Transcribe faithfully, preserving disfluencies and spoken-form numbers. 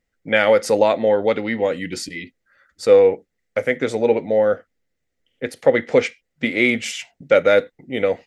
Now it's a lot more, what do we want you to see? So I think there's a little bit more, it's probably pushed the age that that, you know,